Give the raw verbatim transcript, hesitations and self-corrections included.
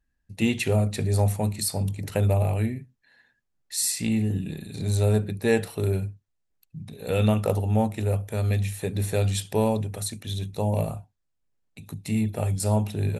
Dis, tu as, tu as des enfants qui sont, qui traînent dans la rue. S'ils avaient peut-être euh, un encadrement qui leur permet du fait de faire du sport, de passer plus de temps à écouter, par exemple,